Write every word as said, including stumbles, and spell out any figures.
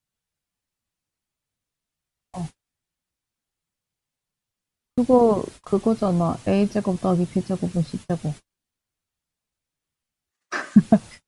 어, 그거, 그거잖아. 에이제곱 더하기 비제곱은 씨제곱.